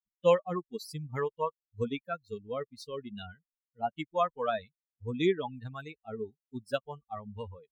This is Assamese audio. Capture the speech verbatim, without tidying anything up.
উত্তৰ আৰু পশ্চিম ভাৰতত হোলিকাক জ্বলোৱাৰ পিছৰ দিনাৰ ৰাতিপুৱাৰ পৰাই হোলীৰ ৰং ধেমালি আৰু উদযাপন আৰম্ভ হয়।